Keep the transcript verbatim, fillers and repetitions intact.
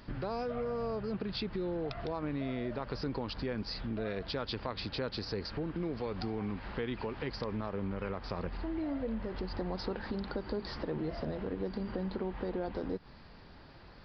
Dar, în principiu, oamenii, dacă sunt conștienți de ceea ce fac și ceea ce se expun, nu văd un pericol extraordinar în relaxare. Sunt binevenite aceste măsuri, fiindcă toți trebuie să ne pregătim pentru o perioadă de